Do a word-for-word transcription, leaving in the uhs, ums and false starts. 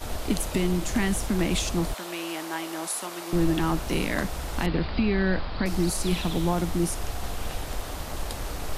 It's been transformational for me, and I know so many women out there either fear pregnancy, have a lot of mis